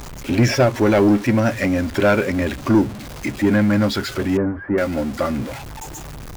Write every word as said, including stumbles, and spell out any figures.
Lisa fue la última en entrar en el club y tiene menos experiencia montando.